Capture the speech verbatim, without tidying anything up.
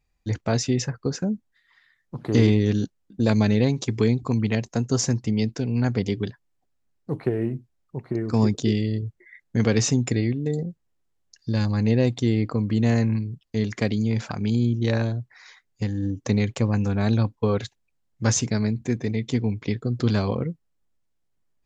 el espacio y esas cosas, Ok, el- la manera en que pueden combinar tantos sentimientos en una película. ok, ok, ok. Como que me parece increíble la manera que combinan el cariño de familia, el tener que abandonarlo por básicamente tener que cumplir con tu labor.